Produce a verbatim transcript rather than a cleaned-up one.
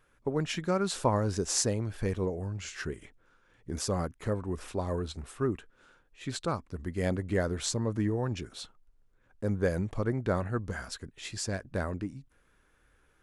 But when she got as far as that same fatal orange tree, and saw it covered with flowers and fruit, she stopped and began to gather some of the oranges. And then, putting down her basket, she sat down to eat.